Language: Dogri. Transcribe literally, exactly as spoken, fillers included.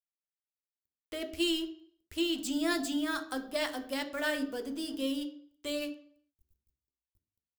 ते फ्ही फ्ही जि'यां जि'यां अग्गै अग्गै पढ़ाई बधदी गेई ते